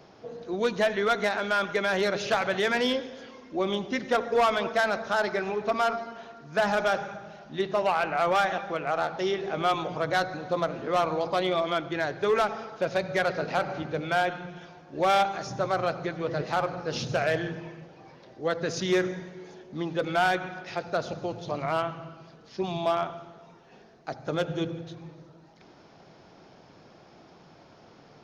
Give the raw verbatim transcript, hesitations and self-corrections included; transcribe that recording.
وجها لوجه أمام جماهير الشعب اليمني. ومن تلك القوى من كانت خارج المؤتمر ذهبت لتضع العوائق والعراقيل أمام مخرجات مؤتمر الحوار الوطني وأمام بناء الدولة، ففجرت الحرب في دماج، واستمرت جدوى الحرب تشتعل وتسير من دماج حتى سقوط صنعاء ثم التمدد